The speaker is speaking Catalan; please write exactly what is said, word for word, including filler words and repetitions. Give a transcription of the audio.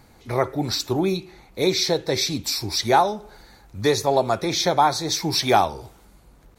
reconstruir eixe teixit social des de la mateixa base social.